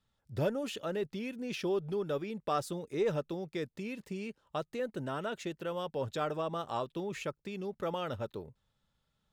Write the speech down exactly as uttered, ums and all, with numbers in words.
ધનુષ અને તીરની શોધનું નવીન પાસું એ હતું કે તીરથી અત્યંત નાના ક્ષેત્રમાં પહોંચાડવામાં આવતું શક્તિનું પ્રમાણ હતું.